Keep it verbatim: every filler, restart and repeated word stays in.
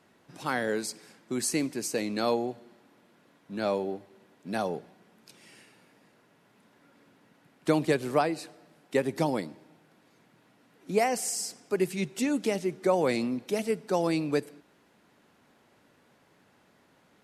Umpires who seem to say no, no, no. Don't get it right, get it going. Yes, but if you do get it going, get it going with